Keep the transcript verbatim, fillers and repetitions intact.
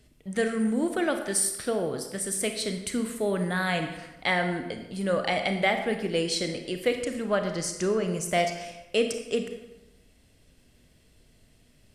The removal of this clause, this is section two forty-nine, um, you know, and, and that regulation, effectively what it is doing is that it, it